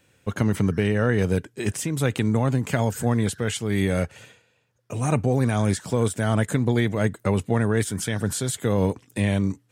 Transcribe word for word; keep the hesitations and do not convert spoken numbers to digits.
Well, coming from the Bay Area, that it seems like in Northern California, especially, uh, a lot of bowling alleys closed down. I couldn't believe I, I was born and raised in San Francisco, and